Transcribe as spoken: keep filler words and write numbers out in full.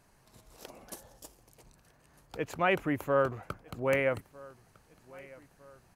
It's my preferred way of